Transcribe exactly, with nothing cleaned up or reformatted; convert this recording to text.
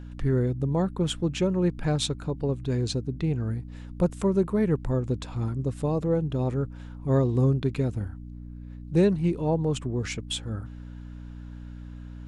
period, the Marquess will generally pass a couple of days at the deanery, but for the greater part of the time the father and daughter are alone together. Then he almost worships her.